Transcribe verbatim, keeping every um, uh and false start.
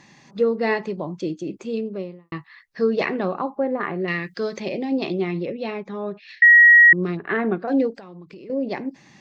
Yoga thì bọn chị chỉ thiên về là thư giãn đầu óc với lại là cơ thể nó nhẹ nhàng dẻo dai thôi. Mà ai mà có nhu cầu mà kiểu giảm